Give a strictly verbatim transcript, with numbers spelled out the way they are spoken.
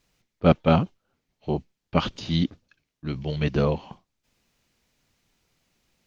Papa, repartit le bon Médor.